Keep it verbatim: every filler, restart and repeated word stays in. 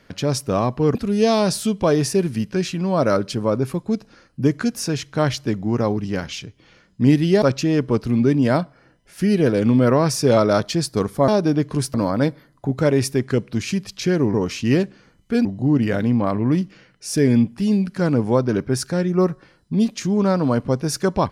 această apă, pentru ea supa e servită și nu are altceva de făcut decât să-și caște gura uriașe. Miriada ce e pătrund în ea, firele numeroase ale acestor fade de crustanoane cu care este căptușit cerul roșie, pentru gurii animalului se întind ca năvoadele pescarilor, niciuna nu mai poate scăpa.